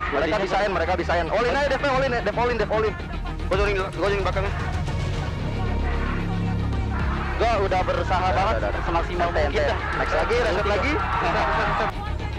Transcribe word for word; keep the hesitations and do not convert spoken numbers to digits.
Mereka bisain, mereka bisain. All in aja, Dev, all in, Dev, all in, Dev, all in. Gue joling, gue joling belakangnya. Gue udah berusaha banget semaksimal mungkin dah. Next lagi, reset lagi.